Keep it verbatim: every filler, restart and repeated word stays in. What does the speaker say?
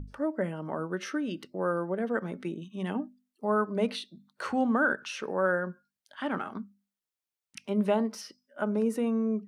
program or retreat or whatever it might be, you know, or make sh- cool merch or I don't know, invent amazing